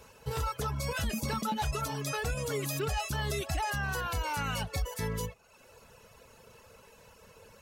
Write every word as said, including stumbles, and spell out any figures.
Nueva compuesta para todo el Perú y Sudamérica.